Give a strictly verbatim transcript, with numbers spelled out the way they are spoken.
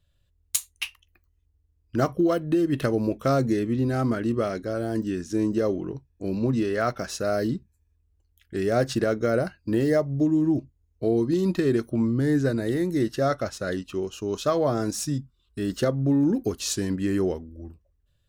Nakuwadde ebitabo mukaaga ebirina amaliba aga langi ez'enjawulo omuli ey'akasaayi, eya kiragala n'eya bbululu. Obinteere ku mmeeza naye ng'ekyakasaayi ky'osoosa wansi, ekya bbululu okisembyeyo waggulu.